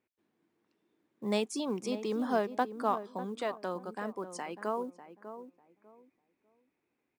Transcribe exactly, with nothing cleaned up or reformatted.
你知唔知點去北角孔雀道嗰間缽仔糕